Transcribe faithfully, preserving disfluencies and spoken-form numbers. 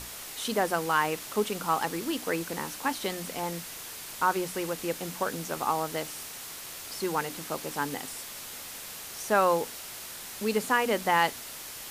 she does a live coaching call every week where you can ask questions. And obviously with the importance of all of this, Sue wanted to focus on this. So we decided that